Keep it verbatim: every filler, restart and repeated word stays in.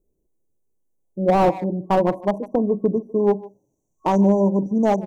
Ja, auf jeden Fall. Was, was ist denn so für dich so eine Routine? Also